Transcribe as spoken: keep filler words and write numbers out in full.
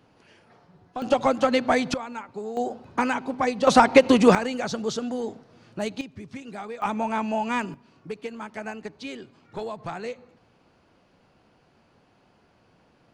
Konco-koncone Pak Ijo anakku, anakku Pak Ijo sakit tujuh hari nggak sembuh-sembuh. Nah iki bibi nggawe among-amongan, bikin makanan kecil, gawa balik